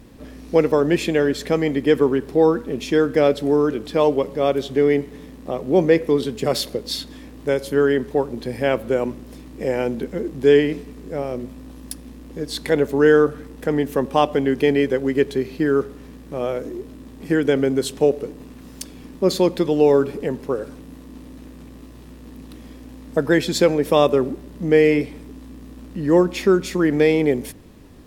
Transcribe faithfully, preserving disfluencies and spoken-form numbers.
One of our missionaries coming to give a report and share God's word and tell what God is doing, uh, we'll make those adjustments. That's very important to have them. And they, um, it's kind of rare coming from Papua New Guinea that we get to hear, uh, hear them in this pulpit. Let's look to the Lord in prayer. Our gracious Heavenly Father, may your church remain in